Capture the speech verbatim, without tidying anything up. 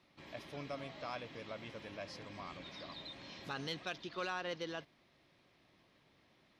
è fondamentale per la vita dell'essere umano, diciamo. Ma nel particolare della